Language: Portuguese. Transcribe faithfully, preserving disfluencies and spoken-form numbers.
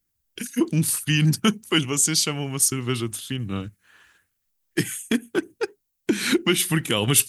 Um fino, depois vocês chamam uma cerveja de fino, não é? Mas porquê? Há uma,